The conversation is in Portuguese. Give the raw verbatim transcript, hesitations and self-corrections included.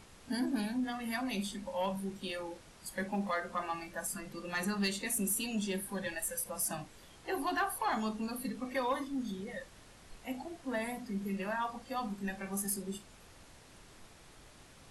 Uhum, não, e realmente, tipo, óbvio que eu super concordo com a amamentação e tudo, mas eu vejo que assim, se um dia for eu nessa situação, eu vou dar fórmula pro meu filho, porque hoje em dia é completo, entendeu? É algo que, óbvio, que não é pra você substituir